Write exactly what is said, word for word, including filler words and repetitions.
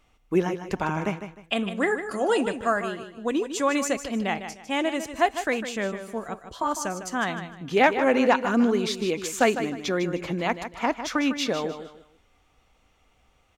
We like to party. And we're going to party when you join us at Connect, Canada's pet trade show for a Paso time. Get ready to unleash the excitement during the Connect Pet Trade Show